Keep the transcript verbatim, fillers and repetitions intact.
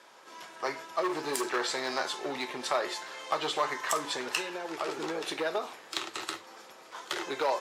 They overdo the dressing and that's all you can taste. I just like a coating. Here now we put the meal together. We've got